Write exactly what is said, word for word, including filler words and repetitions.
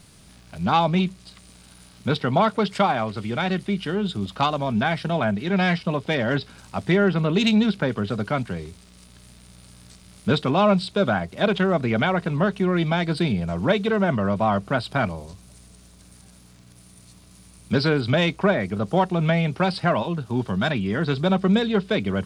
And now meet Mister Marquis Childs of United Features, whose column on national and international affairs appears in the leading newspapers of the country. Mister Lawrence Spivak, editor of the American Mercury magazine, a regular member of our press panel. Missus May Craig of the Portland, Maine Press Herald, who for many years has been a familiar figure at